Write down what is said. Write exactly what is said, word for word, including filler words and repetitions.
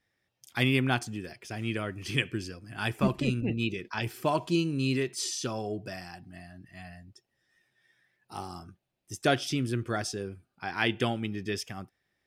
I need him not to do that because I need Argentina, Brazil, man. I fucking need it. I fucking need it so bad, man. And um, this Dutch team's impressive. I, I don't mean to discount